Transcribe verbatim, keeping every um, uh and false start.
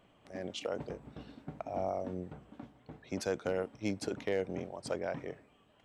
and instructor. Um, he took care. He took care of me once I got here.